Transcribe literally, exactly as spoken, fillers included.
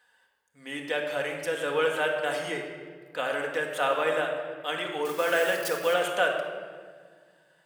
मी त्या खारींच्या जवळ जात नाहीये, कारण त्या चावायला आणि ओरबाडायला चपळ असतात.